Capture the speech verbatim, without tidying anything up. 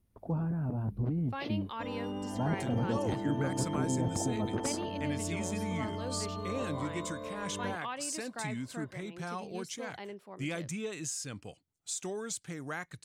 ko hari abantu benshi basabaga Oh, you're maximizing the savings, and it's easy to use, and you get your cash back sent to you through PayPal or check. The idea is simple. Stores pay Rakuten